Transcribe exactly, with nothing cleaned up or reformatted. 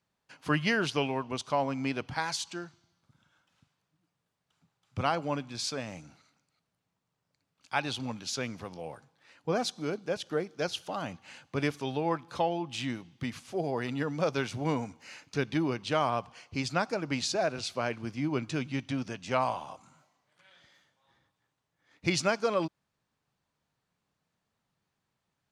For years, the Lord was calling me to pastor, but I wanted to sing. I just wanted to sing for the Lord. Well, that's good. That's great. That's fine. But if the Lord called you before in your mother's womb to do a job, he's not going to be satisfied with you until you do the job. He's not going to